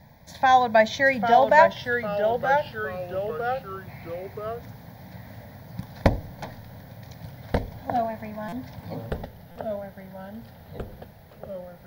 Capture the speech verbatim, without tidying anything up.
Followed by Sherry Dolbeck. Sherry Dolbeck. Sherry Dolbeck. Sherry Dolbeck. Hello, everyone. Hello, everyone. Hello, everyone.